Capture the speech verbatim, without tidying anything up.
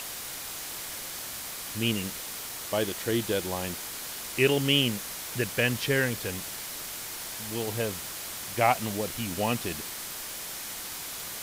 meaning by the trade deadline, it'll mean that Ben Cherington will have gotten what he wanted